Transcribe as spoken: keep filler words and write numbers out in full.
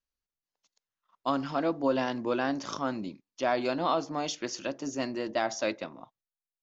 آنها را بلند بلند خواندیم. جریان آزمایش به صورت زنده در سایت ما